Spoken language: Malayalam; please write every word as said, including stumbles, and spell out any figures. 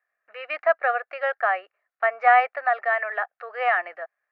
വിവിധ പ്രവൃത്തികൾക്കായി പഞ്ചായത്ത് നൽകാനുള്ള തുകയാണിത്.